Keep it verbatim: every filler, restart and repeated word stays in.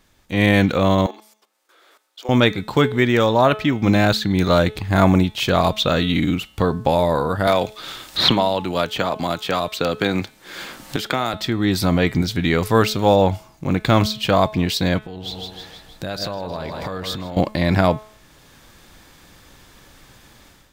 And um just want to make a quick video. A lot of people have been asking me like how many chops I use per bar, or how small do I chop my chops up. And there's kind of two reasons I'm making this video. First of all, when it comes to chopping your samples, that's all like personal, and how